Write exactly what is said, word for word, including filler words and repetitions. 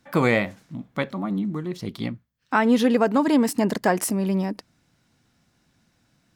Поэтому они были всякие. А они жили в одно время с неандертальцами или нет?